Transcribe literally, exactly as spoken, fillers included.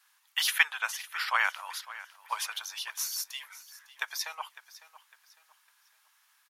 Ich finde, das sieht bescheuert aus, äußerte sich jetzt Steven, der bisher noch, der bisher noch, der bisher noch